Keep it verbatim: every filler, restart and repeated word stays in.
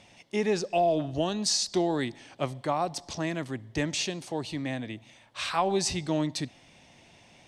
It is all one story of God's plan of redemption for humanity. How is he going to